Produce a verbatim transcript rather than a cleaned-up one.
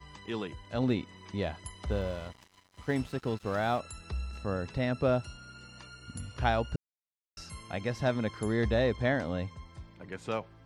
Elite. Elite, yeah. The creamsicles were out for Tampa. Kyle Pitts, I guess, having a career day, apparently. I guess so.